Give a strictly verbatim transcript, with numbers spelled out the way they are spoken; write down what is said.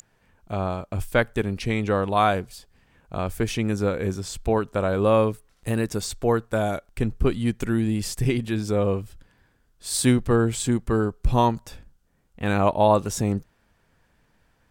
uh, affected and changed our lives. Uh, fishing is a is a sport that I love, and it's a sport that can put you through these stages of super, super pumped and all at the same time.